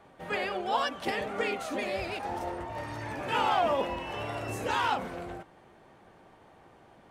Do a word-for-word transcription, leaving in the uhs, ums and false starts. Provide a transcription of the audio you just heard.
Everyone can reach me! No! Stop!